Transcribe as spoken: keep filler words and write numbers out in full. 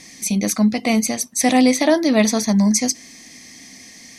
En las distintas competencias se realizaron diversos anuncios.